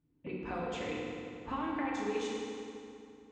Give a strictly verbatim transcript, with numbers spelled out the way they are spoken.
Poetry. Upon graduation